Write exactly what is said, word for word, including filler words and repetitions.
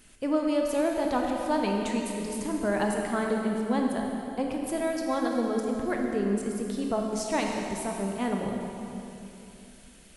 It will be observed that Doctor Fleming treats the distemper as a kind of influenza, and considers one of the most important things is to keep up the strength of the suffering animal.